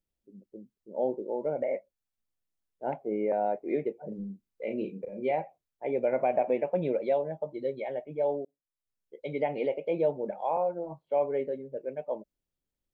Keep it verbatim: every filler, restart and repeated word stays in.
từng, từng, từng ô từng ô rất là đẹp. Đó thì uh, chủ yếu chụp hình trải nghiệm cảm giác. Bây giờ và đặc biệt nó có nhiều loại dâu, nó không chỉ đơn giản là cái dâu em chỉ đang nghĩ là cái trái dâu màu đỏ đúng không? Strawberry thôi, nhưng thực ra nó còn